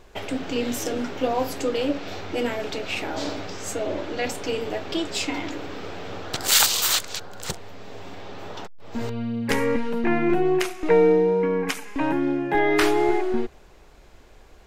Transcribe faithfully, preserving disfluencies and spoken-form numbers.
To clean some clothes today, then I will take shower. So let's clean the kitchen.